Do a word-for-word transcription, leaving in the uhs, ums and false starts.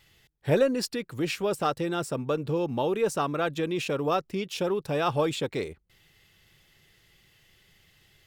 Hellenistic વિશ્વ સાથેના સંબંધો મૌર્ય સામ્રાજ્યની શરૂઆતથી જ શરૂ થયા હોઈ શકે.